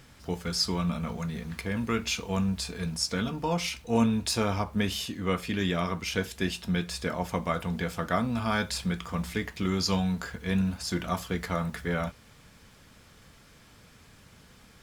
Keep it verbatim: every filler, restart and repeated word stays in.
Professuren an der Uni in Cambridge und in Stellenbosch und äh, habe mich über viele Jahre beschäftigt mit der Aufarbeitung der Vergangenheit, mit Konfliktlösung in Südafrika im Quer